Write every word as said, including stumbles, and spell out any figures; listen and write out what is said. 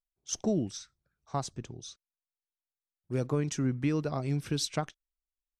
schools, hospitals. We are going to rebuild our infrastructure